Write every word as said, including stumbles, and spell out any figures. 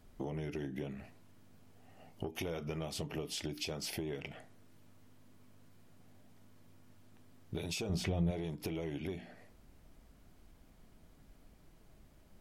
hon i ryggen och kläderna som plötsligt känns fel. Den känslan är inte löjlig.